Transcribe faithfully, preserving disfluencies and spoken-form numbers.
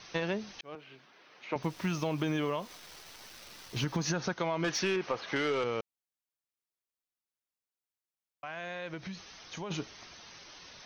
Tu vois, je, je suis un peu plus dans le bénévolat. Je considère ça comme un métier parce que... Euh... Ouais, mais plus... Tu vois, je...